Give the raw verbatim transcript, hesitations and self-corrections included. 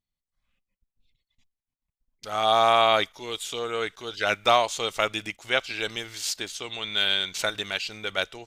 Ah, écoute, ça, là, écoute, j'adore ça, faire des découvertes. J'ai jamais visité ça, moi, une, une salle des machines de bateau.